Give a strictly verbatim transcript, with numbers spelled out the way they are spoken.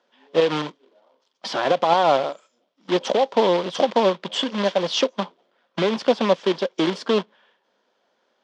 Øhm, så er der bare... Jeg tror på, jeg tror på betydningen af relationer. Mennesker, som har følt sig elsket,